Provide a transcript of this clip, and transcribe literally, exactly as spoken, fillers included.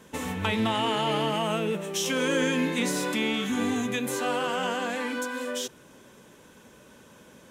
Einmal schön ist die Jugendzeit.